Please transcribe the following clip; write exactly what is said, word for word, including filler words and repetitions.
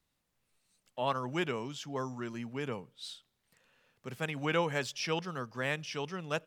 Honor widows who are really widows. But if any widow has children or grandchildren, let